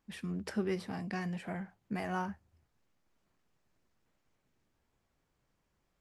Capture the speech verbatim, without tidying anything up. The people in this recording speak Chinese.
有什么特别喜欢干的事儿？没了。